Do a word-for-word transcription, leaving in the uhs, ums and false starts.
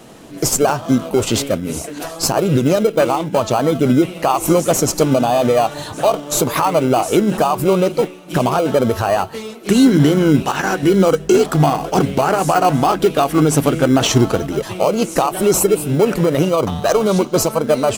इस्लाह की कोशिश करनी है। सारी दुनिया में पैगाम पहुंचाने के लिए काफिलों का सिस्टम बनाया गया और सुभान अल्लाह इन काफिलों ने तो कमाल कर दिखाया। तीन दिन, बारह दिन और एक माह और बारह बारह माह के काफिलों में सफर करना शुरू कर दिया। और ये काफिले सिर्फ मुल्क में नहीं और बैरून मुल्क में सफर करना